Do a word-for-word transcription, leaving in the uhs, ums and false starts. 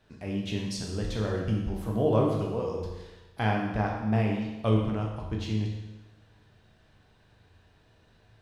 agents and literary people from all over the world, and that may open up opportunities.